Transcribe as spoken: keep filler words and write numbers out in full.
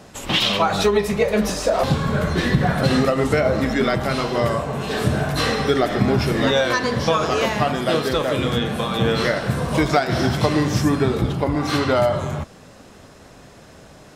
Right, show me to get them to set up. And you would have been better if you like kind of uh, did like a motion, like yeah, panning shot, like yeah. Panning, like stuff in the way, but yeah. yeah. So it's like it's coming through the, it's coming through the.